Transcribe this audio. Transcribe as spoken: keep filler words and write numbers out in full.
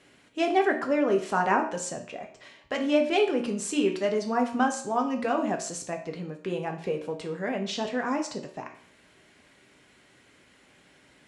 He had never clearly thought out the subject, but he had vaguely conceived that his wife must long ago have suspected him of being unfaithful to her and shut her eyes to the fact.